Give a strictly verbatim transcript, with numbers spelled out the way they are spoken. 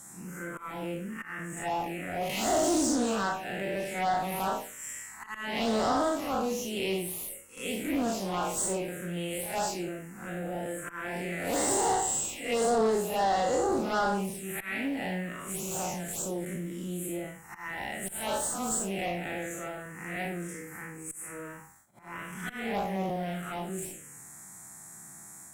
I'm, I'm very, very happy with and the other policy is, is pretty much a lifesaver for me, especially when I was hard. It was always, uh, it was wrong to be frank, and obviously having a soul can be easier. Uh, so it's constantly getting better as well, and everyone's really friendly, so, uh, I'm happy about it.